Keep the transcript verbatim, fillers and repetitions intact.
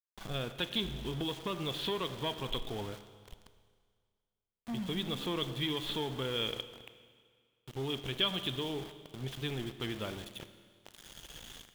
Таким було складено сорок два протоколи. Відповідно, сорок дві особи були притягнуті до адміністративної відповідальності.